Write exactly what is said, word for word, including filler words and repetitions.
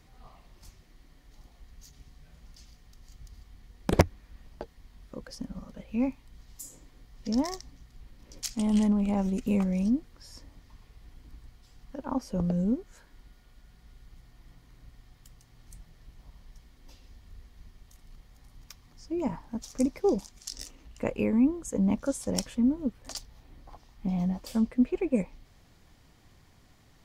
Focus in a little bit here. See that? And then we have the earrings that also move. So yeah, that's pretty cool. Got earrings and necklace that actually move. And that's from Computer Gear.